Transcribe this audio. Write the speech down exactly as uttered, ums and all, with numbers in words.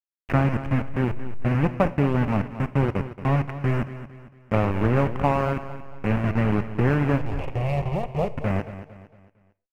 trying to camp through. And it looked like they were in like some sort of a concrete uh, rail car, and then they were buried in the sand. What was that?